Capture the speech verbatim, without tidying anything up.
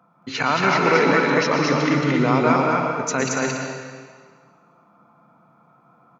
Mechanisch oder elektrisch angetriebene Lader bezeichnet